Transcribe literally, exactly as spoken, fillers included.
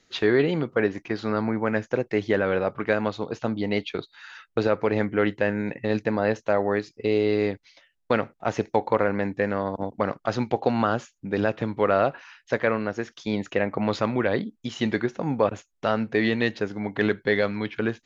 Chévere y me parece que es una muy buena estrategia, la verdad, porque además son- están bien hechos. O sea, por ejemplo, ahorita en, en el tema de Star Wars, eh, bueno, hace poco realmente no, bueno, hace un poco más de la temporada sacaron unas skins que eran como samurai y siento que están bastante bien hechas, como que le pegan mucho al